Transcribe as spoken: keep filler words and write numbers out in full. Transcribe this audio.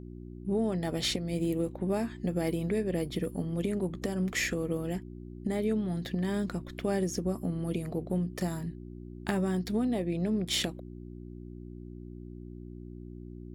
boona bashemereirwe kuba nibarindwa ebiragiro omu muringo gutarimu kushorora nari omuntu nanka kutwarizibwa omu muringo gw'omutaano. Abantu boona baine omugisha